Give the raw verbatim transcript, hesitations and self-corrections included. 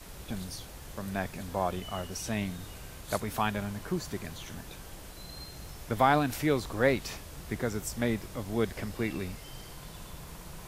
from neck and body are the same that we find in an acoustic instrument. The violin feels great because it's made of wood completely.